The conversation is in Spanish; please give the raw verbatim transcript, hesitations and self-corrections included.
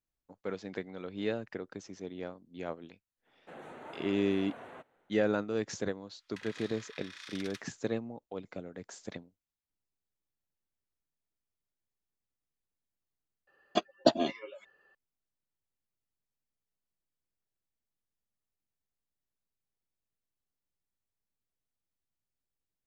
pero sin tecnología creo que sí sería viable. Eh, y hablando de extremos, ¿tú prefieres el frío extremo o el calor extremo?